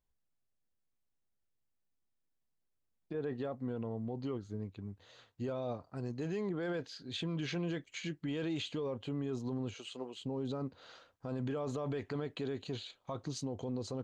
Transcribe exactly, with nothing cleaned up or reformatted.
Gerek yapmıyorsun ama modu yok seninkinin. Ya hani dediğin gibi evet, şimdi düşününce küçücük bir yere işliyorlar tüm yazılımını, şusunu busunu. O yüzden hani biraz daha beklemek gerekir. Haklısın o konuda, sana